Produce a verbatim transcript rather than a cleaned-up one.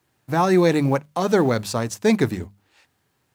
evaluating what other websites think of you.